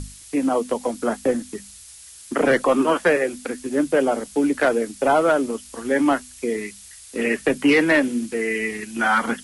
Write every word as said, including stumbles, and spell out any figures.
sin autocomplacencia. Reconoce el presidente de la República de entrada los problemas que eh, se tienen de la